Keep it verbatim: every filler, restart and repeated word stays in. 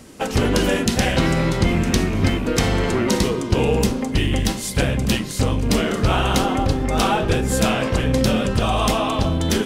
A trembling hand. Will the Lord be standing somewhere out by bedside when the dark